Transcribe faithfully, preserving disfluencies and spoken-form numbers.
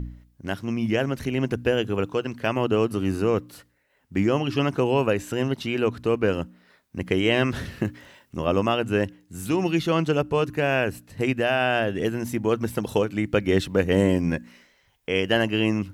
אנחנו מיד מתחילים את הפרק, אבל קודם כמה הודעות זריזות. ביום ראשון הקרוב, ה-עשרים ותשעה לאוקטובר, נקיים, נורא לומר את זה, זום ראשון של הפודקאסט. היי דד, איזה נסיבות משמחות להיפגש בהן. דנה גרין